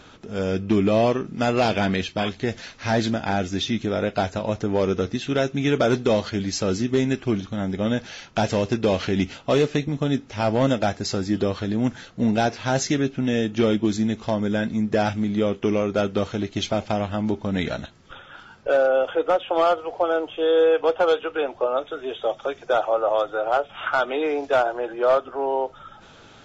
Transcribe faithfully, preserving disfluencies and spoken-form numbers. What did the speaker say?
دلار، نه رقمش بلکه حجم ارزشی که برای قطعات وارداتی صورت میگیره برای داخلی سازی بین تولید کنندگان قطعات داخلی. آیا فکر میکنید توان قطع سازی داخلیمون اونقدر هست که بتونه جایگزین کاملا این ده میلیارد دلار در داخل کشور فراهم بکنه یا نه؟ خدمت شما عرض بکنم که با توجه به امکانات زیرساخت‌هایی که در حال حاضر هست همه این ده میلیارد رو